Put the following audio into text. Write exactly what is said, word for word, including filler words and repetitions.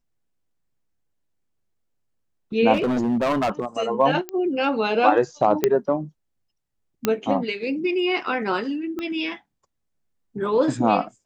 ना ये तो मैं जिंदा हूँ ना तो मैं मरा हुआ जिंदा हूँ, हूँ ना मरा तुम्हारे साथ हूँ, ही रहता हूँ। मतलब हाँ। लिविंग भी नहीं है और नॉन लिविंग भी नहीं है। रोज हाँ मीन्स